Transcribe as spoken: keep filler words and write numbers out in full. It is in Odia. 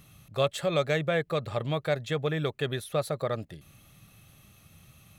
ଗଛ ଲଗାଇବା ଏକ ଧର୍ମକାର୍ଯ୍ୟ ବୋଲି ଲୋକେ ବିଶ୍ୱାସ କରନ୍ତି ।